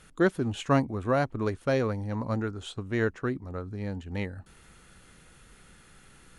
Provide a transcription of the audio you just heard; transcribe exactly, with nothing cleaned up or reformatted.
Griffin's strength was rapidly failing him under the severe treatment of the engineer.